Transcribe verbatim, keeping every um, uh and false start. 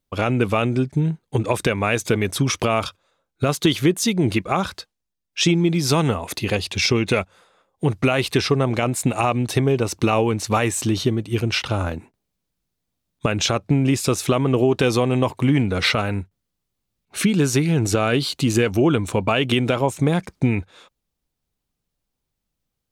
Rande wandelten und oft der Meister mir zusprach, »Lass dich witzigen, gib acht«, schien mir die Sonne auf die rechte Schulter und bleichte schon am ganzen Abendhimmel das Blau ins Weißliche mit ihren Strahlen. Mein Schatten ließ das Flammenrot der Sonne noch glühender scheinen. Viele Seelen sah ich, die sehr wohl im Vorbeigehen darauf merkten